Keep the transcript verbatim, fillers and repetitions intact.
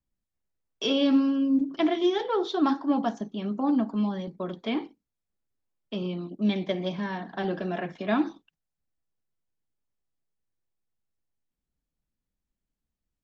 Em, en realidad lo uso más como pasatiempo, no como deporte. Em, ¿me entendés a, a lo que me refiero?